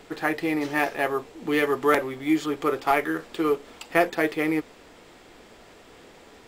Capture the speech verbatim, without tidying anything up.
titanium hat ever we ever bred. We've usually put a tiger to a het titanium.